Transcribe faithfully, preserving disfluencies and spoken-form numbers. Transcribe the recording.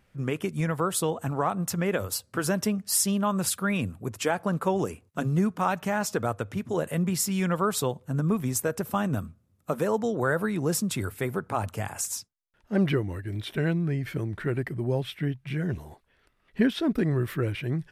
Make It Universal and Rotten Tomatoes, presenting Scene on the Screen with Jacqueline Coley, a new podcast about the people at N B C Universal and the movies that define them. Available wherever you listen to your favorite podcasts. I'm Joe Morgenstern, the film critic of the Wall Street Journal. Here's something refreshing.